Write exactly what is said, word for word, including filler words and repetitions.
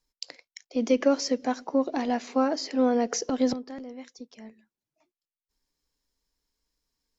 Les décors se parcourent à la fois selon un axe horizontal et vertical.